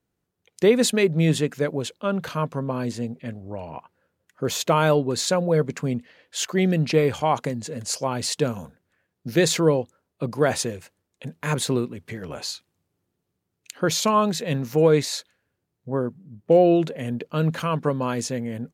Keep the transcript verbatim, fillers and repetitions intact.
Davis made music that was uncompromising and raw. Her style was somewhere between Screamin' Jay Hawkins and Sly Stone, visceral, aggressive, and absolutely peerless. Her songs and voice were bold and uncompromising and